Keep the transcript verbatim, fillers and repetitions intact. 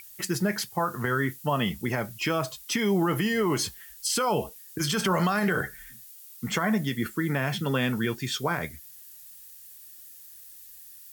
this next part very funny. We have just two reviews. So this is just a reminder. I'm trying to give you free National Land Realty swag.